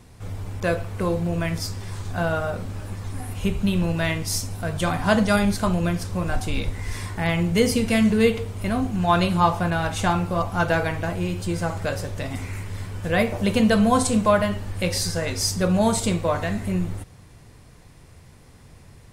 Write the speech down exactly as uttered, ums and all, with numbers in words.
the toe movements, hip knee movements, joint, her joints का movements होना चाहिए. And this you can do it, you know, morning half an hour, शाम को आधा घंटा, ये चीज़ आप कर सकते हैं, right? लेकिन the most important exercise, the most important in